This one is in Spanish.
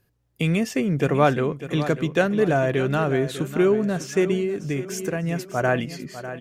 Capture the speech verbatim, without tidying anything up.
En ese intervalo, el capitán de la aeronave sufrió una serie de extrañas parálisis.